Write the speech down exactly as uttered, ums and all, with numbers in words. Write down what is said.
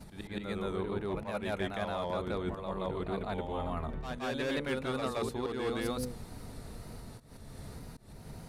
ഇരിക്കുന്നത് ഒരു പറഞ്ഞറിയിക്കാനാവാത്ത വിധമുള്ള ഒരു അനുഭവമാണ്. സൂര്യോദയവും